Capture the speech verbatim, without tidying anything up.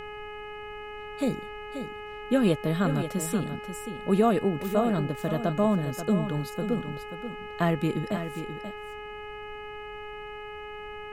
Hej, hej. Jag heter Hanna Tessin och jag är ordförande för Rädda Barnens ungdomsförbund, R B U F.